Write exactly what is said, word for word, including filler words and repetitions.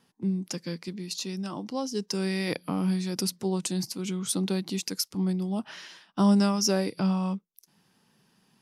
taká keby ešte jedna oblasť, a to je, že je to spoločenstvo, že už som to aj tiež tak spomenula, ale naozaj